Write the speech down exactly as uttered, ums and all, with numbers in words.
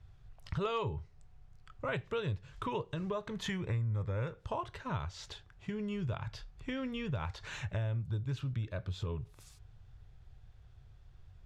Hello. Right, brilliant. Cool. And welcome to another podcast. Who knew that? Who knew that? Um, that this would be episode